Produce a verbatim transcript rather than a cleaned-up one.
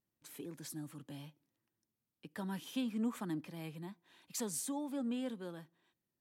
Veel te snel voorbij. Ik kan maar geen genoeg van hem krijgen. Hè? Ik zou zoveel meer willen.